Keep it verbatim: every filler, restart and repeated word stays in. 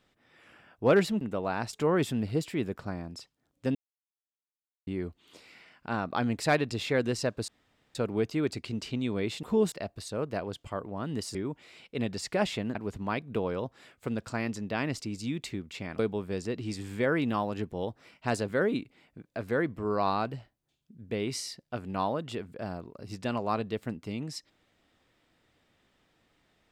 What are some of the last stories from the history of the clans? Then you, um, I'm excited to share this episode with you. It's a continuation. Coolest episode. That was part one. This is two in a discussion with Mike Doyle from the Clans and Dynasties YouTube channel. Enjoyable visit. He's very knowledgeable. Has a very a very broad base of knowledge. Uh, he's done a lot of different things.